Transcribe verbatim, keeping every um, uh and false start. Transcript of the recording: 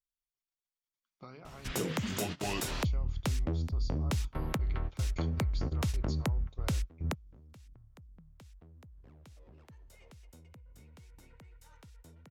Bei einer Gesellschaft muss das Aufgabegepäck extra bezahlt werden.